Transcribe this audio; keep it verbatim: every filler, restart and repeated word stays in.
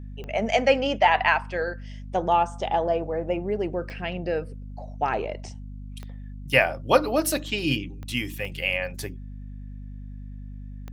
And and they need that after the loss to L A, where they really were kind of quiet. Yeah. What what's the key, do you think, Anne, to